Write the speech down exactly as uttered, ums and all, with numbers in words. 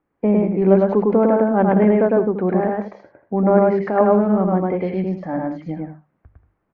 Ell i l'escultora van rebre doctorats honoris causa en la mateixa instància.